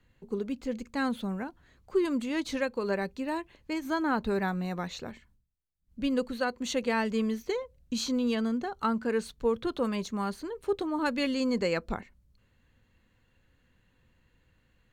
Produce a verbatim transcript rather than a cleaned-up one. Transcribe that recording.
okulu bitirdikten sonra kuyumcuya çırak olarak girer ve zanaat öğrenmeye başlar. bin dokuz yüz altmışa geldiğimizde işinin yanında Ankara Spor Toto Mecmuası'nın foto muhabirliğini de yapar.